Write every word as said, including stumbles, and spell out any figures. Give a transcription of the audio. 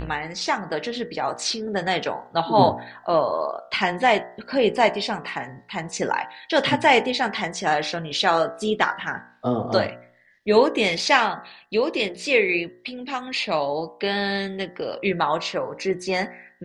蛮像的，就是比较轻的那种，然后、嗯、呃弹在可以在地上弹弹起来，就它在地上弹起来的时候，你是要击打它，嗯，对，有点像，有点介于乒乓球跟那个羽毛球之间，